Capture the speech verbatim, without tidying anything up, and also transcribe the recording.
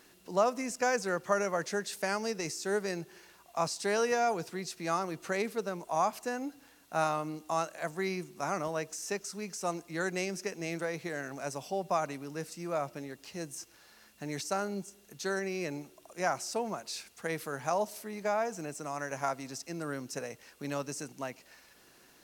Love these guys. They're a part of our church family. They serve in Australia with Reach Beyond. We pray for them often. Um, on every, I don't know, like six weeks, on your names get named right here. And as a whole body, we lift you up and your kids and your son's journey. And yeah, so much. Pray for health for you guys. And it's an honor to have you just in the room today. We know this isn't like